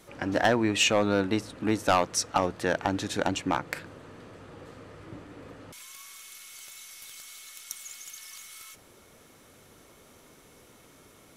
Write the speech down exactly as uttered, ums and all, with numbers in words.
And I will show the results of the AnTuTu entry mark.